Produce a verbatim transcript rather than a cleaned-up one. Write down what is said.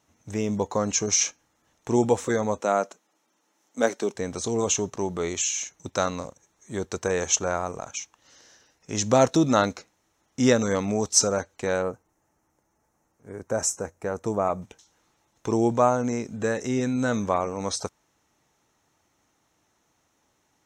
vénbakancsos próba folyamatát, megtörtént az olvasópróba, és utána jött a teljes leállás. És bár tudnánk ilyen-olyan módszerekkel, tesztekkel tovább próbálni, de én nem vállalom azt a